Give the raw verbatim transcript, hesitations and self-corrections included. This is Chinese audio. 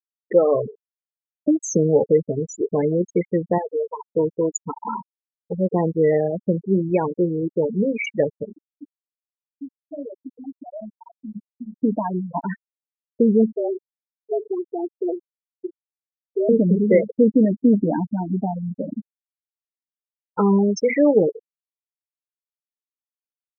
个风情我会很喜欢，尤其是在罗马斗兽场啊，我会感觉很不一样，就有一种历史的痕迹。意大利吧，这些是我想想是有什么对最近的地点像意大利的？嗯，其实我